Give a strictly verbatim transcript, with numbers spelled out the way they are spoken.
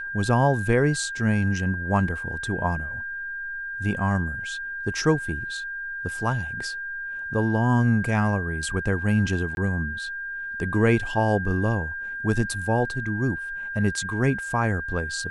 was all very strange and wonderful to Otto. The armors, the trophies, the flags, the long galleries with their ranges of rooms, the great hall below with its vaulted roof and its great fireplace of